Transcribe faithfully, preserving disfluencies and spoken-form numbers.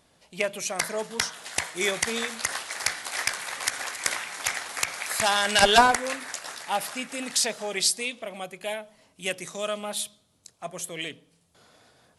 για τους ανθρώπους οι οποίοι θα αναλάβουν αυτή την ξεχωριστή, πραγματικά για τη χώρα μας, αποστολή.